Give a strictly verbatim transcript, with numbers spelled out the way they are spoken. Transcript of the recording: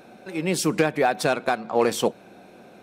Ini sudah diajarkan oleh Sok.